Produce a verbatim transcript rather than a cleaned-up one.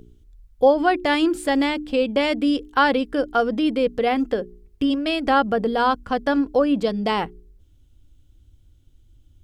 Overtime सनै खेढै दी हर इक अवधि दे परैंत्त टीमें दा बदलाऽ खत्म होई जंदा ऐ।